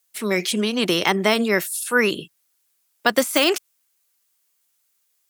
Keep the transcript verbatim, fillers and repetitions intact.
from your community, and then you're free. But the same